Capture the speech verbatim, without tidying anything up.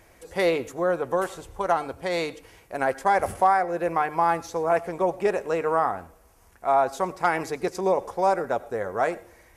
page, where the verse is put on the page, and I try to file it in my mind so that I can go get it later on. Uh, sometimes it gets a little cluttered up there, right?